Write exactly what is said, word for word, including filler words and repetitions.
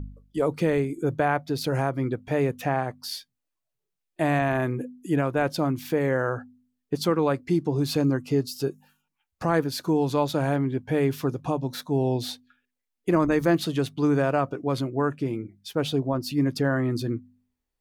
okay, the Baptists are having to pay a tax and, you know, that's unfair. It's sort of like people who send their kids to private schools also having to pay for the public schools, you know, and they eventually just blew that up. It wasn't working, especially once Unitarians and